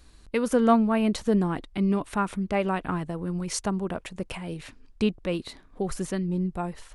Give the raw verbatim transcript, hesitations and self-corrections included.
It was a long way into the night, and not far from daylight either, when we stumbled up to the cave. Dead beat, horses and men both.